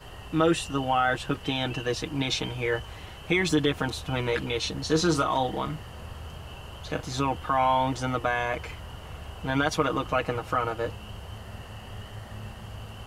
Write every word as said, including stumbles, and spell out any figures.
most of the wires hooked into this ignition here. Here's the difference between the ignitions. This is the old one. It's got these little prongs in the back, and then that's what it looked like in the front of it.